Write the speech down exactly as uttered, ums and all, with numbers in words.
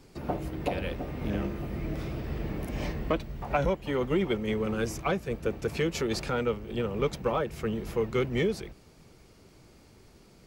Forget it, you know. But I hope you agree with me when I, I think that the future is kind of, you know, looks bright for you, for good music.